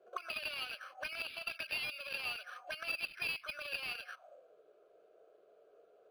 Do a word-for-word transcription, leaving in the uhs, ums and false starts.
കൊന്നവരാണ്, ഉന്മേഷമൊക്കെ ചെയ്യുന്നവരാണ്, ഉന്മേഷിക്കുന്നവരാണ്.